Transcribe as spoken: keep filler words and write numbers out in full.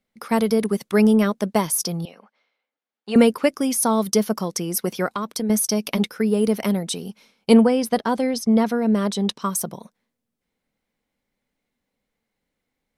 credited with bringing out the best in you. You may quickly solve difficulties with your optimistic and creative energy in ways that others never imagined possible.